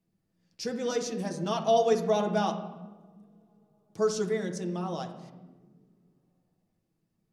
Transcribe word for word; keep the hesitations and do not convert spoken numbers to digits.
Tribulation has not always brought about perseverance in my life.